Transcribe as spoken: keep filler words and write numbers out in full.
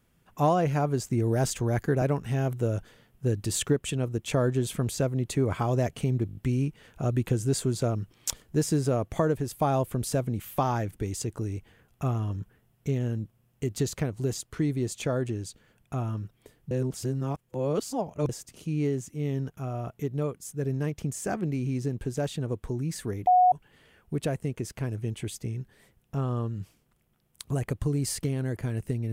All I have is the arrest record. I don't have the the description of the charges from seventy-two or how that came to be, uh, because this was um, this is a part of his file from seventy-five, basically, um, and it just kind of lists previous charges. Um, he is in. Uh, it notes that in nineteen seventy he's in possession of a police radio, which I think is kind of interesting, um, like a police scanner kind of thing.